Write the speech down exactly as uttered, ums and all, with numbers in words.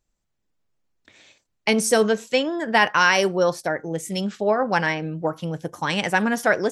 And so the thing that I will start listening for when I'm working with a client is I'm going to start listening